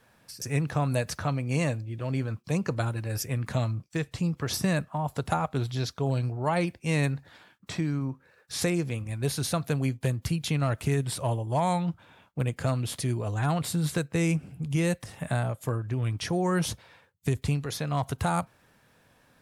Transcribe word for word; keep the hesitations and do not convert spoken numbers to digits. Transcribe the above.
income that's coming in. You don't even think about it as income. fifteen percent off the top is just going right in to saving. And this is something we've been teaching our kids all along when it comes to allowances that they get uh, for doing chores. fifteen percent off the top.